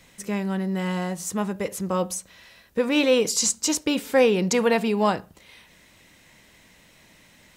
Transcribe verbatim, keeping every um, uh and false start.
going on in there, some other bits and bobs. But really, it's just, just be free and do whatever you want.